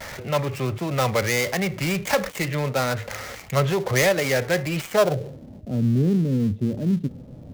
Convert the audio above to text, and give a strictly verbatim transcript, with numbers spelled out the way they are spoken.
number two two number any D cap chejun da ngaju khoya la ya da di shar